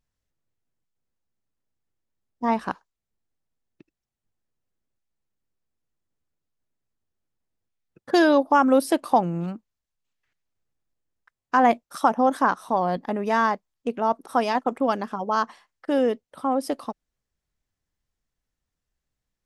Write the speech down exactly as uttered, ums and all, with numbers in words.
ได้ค่ะคือความรู้สึกของอะไรขอโทษค่ะขออนุญาตอีกรอบขออนุญาตทบทวนนะคะว่าคือความรู้สึกของ